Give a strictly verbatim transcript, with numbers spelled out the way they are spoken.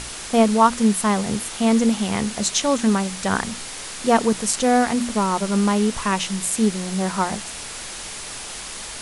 They had walked in silence, hand in hand, as children might have done, yet with the stir and throb of a mighty passion seething in their hearts.